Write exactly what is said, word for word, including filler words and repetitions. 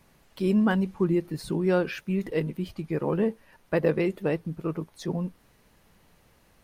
Genmanipuliertes Soja spielt eine wichtige Rolle bei der weltweiten Produktion.